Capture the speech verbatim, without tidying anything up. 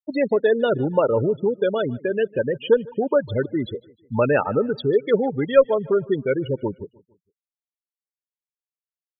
જે હોટેલના રૂમમાં રહું છું તેમાં ઇન્ટરનેટ કનેક્શન ખૂબ જ ઝડપી છે. મને આનંદ છે કે હું વિડિયો કોન્ફરન્સિંગ કરી શકું છું.